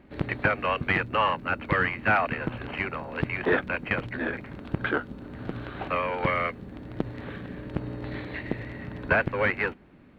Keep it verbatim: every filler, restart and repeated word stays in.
depend on Vietnam. That's where he's out is, as you know. You said yeah. that yesterday. Yeah. Sure. So uh, that's the way his